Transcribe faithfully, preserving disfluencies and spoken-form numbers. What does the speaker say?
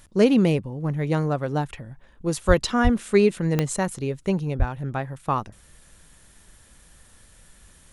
Lady Mabel, when her young lover left her, was for a time freed from the necessity of thinking about him by her father.